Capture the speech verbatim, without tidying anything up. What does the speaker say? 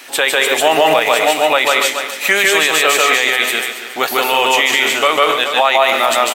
Take us to one place, one place hugely associated with the Lord Jesus, both in his life and as